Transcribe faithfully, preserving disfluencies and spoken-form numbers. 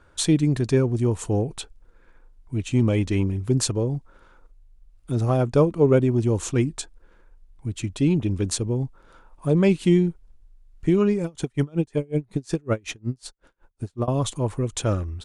proceeding to deal with your fort, which you may deem invincible, as I have dealt already with your fleet, which you deemed invincible, I make you, purely out of humanitarian considerations, this last offer of terms.